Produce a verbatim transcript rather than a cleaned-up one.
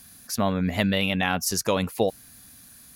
maximum, him being announced as going full